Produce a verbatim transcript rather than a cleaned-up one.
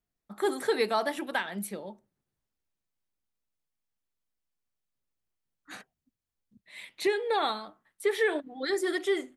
个子特别高，但是不打篮球。真的，就是我就觉得这